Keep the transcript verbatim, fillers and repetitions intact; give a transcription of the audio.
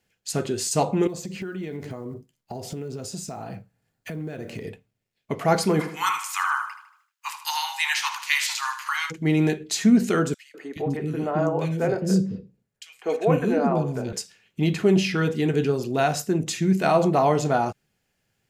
such as Supplemental Security Income, also known as S S I, and Medicaid. Approximately one-third of all the initial applications are approved, meaning that two-thirds of people get denial of benefits. To avoid the denial of benefits, you need to ensure that the individual has less than two thousand dollars of assets